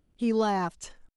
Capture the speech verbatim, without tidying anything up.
He laughed.